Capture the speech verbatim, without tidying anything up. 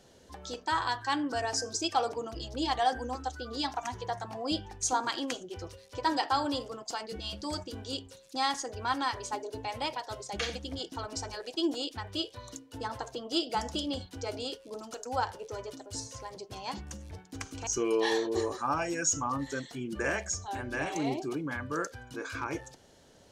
kita akan berasumsi kalau gunung ini adalah gunung tertinggi yang pernah kita temui selama ini gitu. Kita nggak tahu nih gunung selanjutnya itu tingginya segimana, bisa jadi lebih pendek atau bisa jadi lebih tinggi. Kalau misalnya lebih tinggi, nanti yang tertinggi ganti nih jadi gunung kedua gitu aja terus selanjutnya ya. Okay. So highest mountain index, okay. And then we need to remember the height